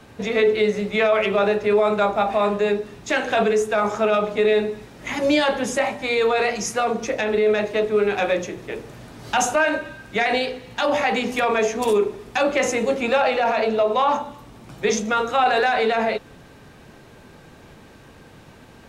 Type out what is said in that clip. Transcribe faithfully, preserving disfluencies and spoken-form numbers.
جهت ازديا وعبادتي وان دا فقاندن چند قبرستان خراب كرن هميات وسحكي ورا اسلام چه امر مدكتون اوه چت كرن اصلا يعني او حديث يا مشهور او كسي قلت لا اله الا الله بجد من قال لا اله الا